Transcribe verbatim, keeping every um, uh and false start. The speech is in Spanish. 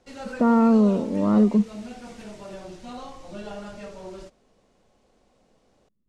o algo.